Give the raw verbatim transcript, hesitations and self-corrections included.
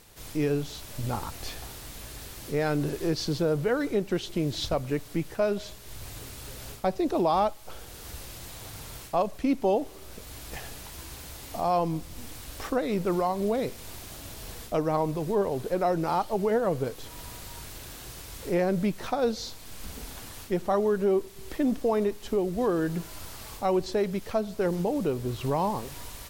is not. And this is a very interesting subject because I think a lot of people um, pray the wrong way around the world and are not aware of it. And because if I were to pinpoint it to a word, I would say because their motive is wrong.